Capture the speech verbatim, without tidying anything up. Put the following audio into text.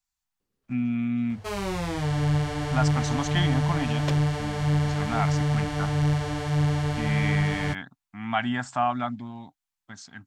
Mm, las personas que vivían con ella eh, empezaron a darse cuenta que María estaba hablando, pues, en